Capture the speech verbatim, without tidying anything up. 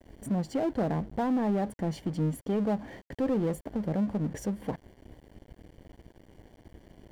obecności autora, pana Jacka Świdzińskiego, który jest autorem komiksów Władcy.